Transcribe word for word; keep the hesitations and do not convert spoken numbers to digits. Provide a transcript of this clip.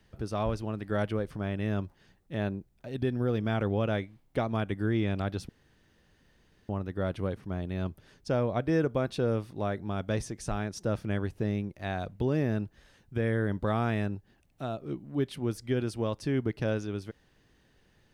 Because I always wanted to graduate from A and M, and it didn't really matter what I got my degree in. I just wanted to graduate from A and M. So I did a bunch of like my basic science stuff and everything at Blinn there in Bryan, uh, which was good as well too, because it was